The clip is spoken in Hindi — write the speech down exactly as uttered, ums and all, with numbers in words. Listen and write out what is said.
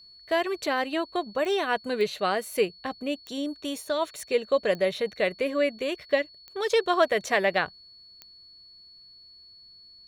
कर्मचारियों को बड़े आत्मविश्वास से अपने कीमती सॉफ्ट स्किल को प्रदर्शित करते हुए देखकर मुझे बहुत अच्छा लगा।